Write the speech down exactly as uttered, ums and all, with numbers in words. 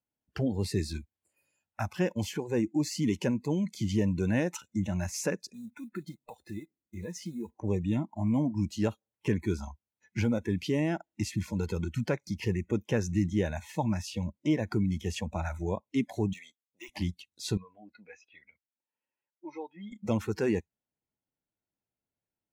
pondre ses œufs. Après, on surveille aussi les canetons qui viennent de naître. Il y en a sept, une toute petite portée, et la sciure pourrait bien en engloutir quelques-uns. Je m'appelle Pierre et suis le fondateur de Toutac qui crée des podcasts dédiés à la formation et la communication par la voix et produit Déclic, ce moment où tout bascule. Aujourd'hui, dans le fauteuil